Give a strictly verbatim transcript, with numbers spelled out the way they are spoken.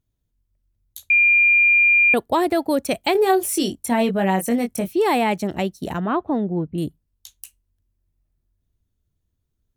Ƙwadago ta N L C ta yi barazanar tafiya yajin aiki a makon gobe.